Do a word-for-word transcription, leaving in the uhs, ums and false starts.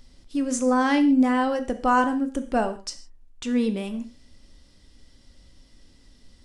He was lying now at the bottom of the boat, dreaming.